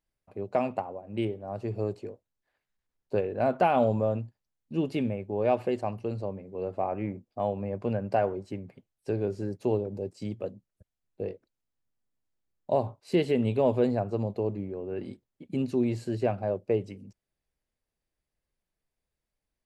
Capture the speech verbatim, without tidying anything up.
比如刚打完猎，然后去喝酒。对，然后当然我们入境美国要非常遵守美国的法律，然后我们也不能带违禁品，这个是做人的基本。对，哦，谢谢你跟我分享这么多旅游的应应注意事项还有背景。